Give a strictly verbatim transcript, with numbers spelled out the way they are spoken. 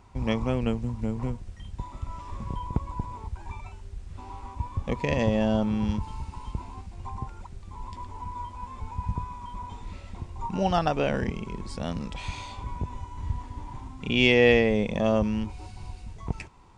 No, no, no, no, no, no. Okay, um... more nana berries, and... Yay, um...